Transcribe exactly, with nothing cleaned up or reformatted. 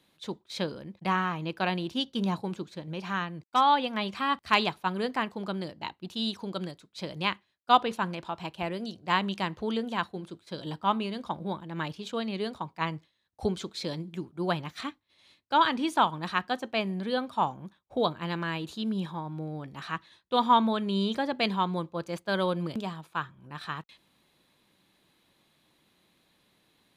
ฉุกเฉินได้ในกรณีที่กินยาคุมฉุกเฉินไม่ทันก็ยังไงถ้าใครอยากฟังเรื่องการคุมกำเนิดแบบวิธีคุมกำเนิดฉุกเฉินเนี่ยก็ไปฟังในพอแพคแคร์เรื่องหญิงได้มีการพูดเรื่องยาคุมฉุกเฉินแล้วก็มีเรื่องของห่วงอนามัยที่ช่วยในเรื่องของการคุมฉุกเฉินอยู่ด้วยนะคะก็อันที่สองนะคะก็จะเป็นเรื่องของห่วงอนามัยที่มีฮอร์โมนนะคะตัวฮอร์โมนนี้ก็จะเป็นฮอร์โมนโปรเจสเตอโรนเหมือนยาฝังนะคะ